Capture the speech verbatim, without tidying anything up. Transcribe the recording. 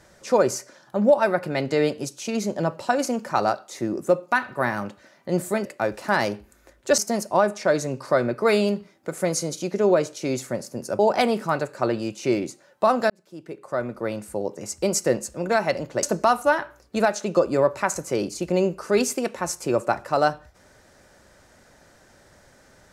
choice. And what I recommend doing is choosing an opposing colour to the background and think OK. Just for instance, I've chosen chroma green, but for instance, you could always choose, for instance, or any kind of colour you choose. But I'm going to keep it chroma green for this instance. I'm going to go ahead and click. Just above that, you've actually got your opacity. So you can increase the opacity of that colour.